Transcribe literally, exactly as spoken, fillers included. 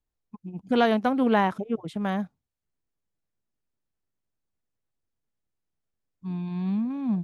อืมคือเรายังต้องดูแลเขาอยู่ใช่ไหมอืม